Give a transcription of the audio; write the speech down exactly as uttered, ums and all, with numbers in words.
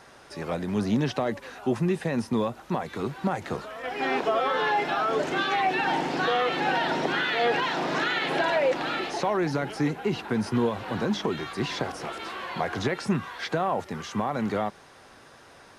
Als ihre Limousine steigt, rufen die Fans nur Michael, Michael. Sorry, sagt sie, ich bin's nur und entschuldigt sich scherzhaft. Michael Jackson, starr auf dem schmalen Grat.